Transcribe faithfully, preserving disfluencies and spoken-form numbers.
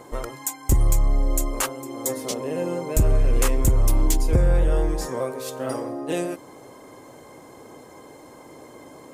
This one is better, leave me alone. Too young, smoking strong, nigga.